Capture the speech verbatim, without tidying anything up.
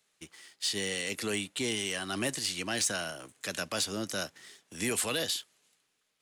σε εκλογική αναμέτρηση και μάλιστα κατά πάσα πιθανότητα δύο φορές.